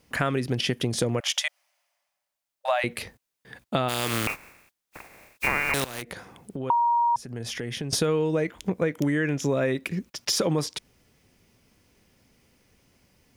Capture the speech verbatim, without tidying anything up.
comedy's been shifting so much too. Like, um, like what administration? So like, like weird and it's like it's almost